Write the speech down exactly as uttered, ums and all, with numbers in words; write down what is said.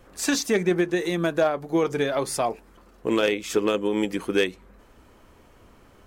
چ شتێک دەبێت ئێمەدا بگۆڕدرێ ئەو ساڵ؟ وەڵای ئینشەڵڵا بە ئومیدی خودای